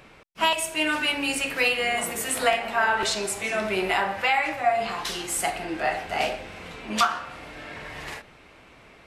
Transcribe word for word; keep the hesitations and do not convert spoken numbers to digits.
Hey Spino Bin music readers, this is Lenka wishing Spino Bin a very very happy second birthday. Mwah.